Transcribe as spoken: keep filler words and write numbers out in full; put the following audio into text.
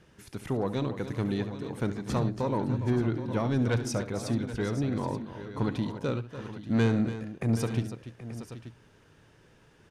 efter frågan och att det kan bli ett offentligt samtal om hur gör vi en rättssäker asylprövning av konvertiter. Men hennes artikel